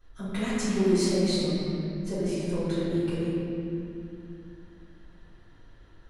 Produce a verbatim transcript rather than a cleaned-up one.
"I'm glad you've always faced him," Timothy thought her eagerly.